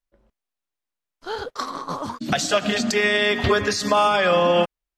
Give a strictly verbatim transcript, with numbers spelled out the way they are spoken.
I suck his dick with a smile.